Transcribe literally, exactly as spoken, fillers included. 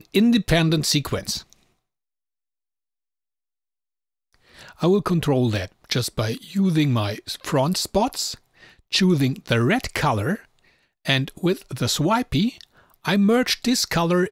independent sequence. I will control that just by using my front spots, choosing the red color, and with the swipey I merge this color